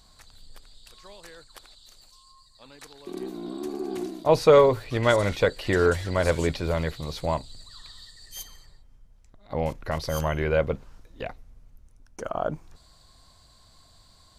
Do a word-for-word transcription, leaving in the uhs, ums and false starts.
Also, you might want to check Cure. You might have leeches on you from the swamp. I won't constantly remind you of that, but yeah. God.